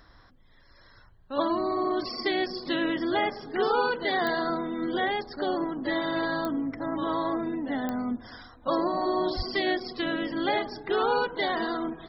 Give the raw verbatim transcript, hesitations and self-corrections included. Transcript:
Oh, sisters, let's go down, let's go down, come on down. Oh, sisters, let's go down.